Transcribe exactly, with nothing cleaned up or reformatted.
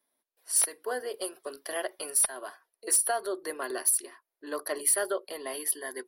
Se puede encontrar en Sabah, estado de Malasia, localizado en la isla de